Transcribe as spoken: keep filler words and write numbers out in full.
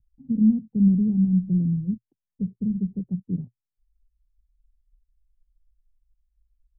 ha afirmat que morí a mans de l'enemic després de ser capturat.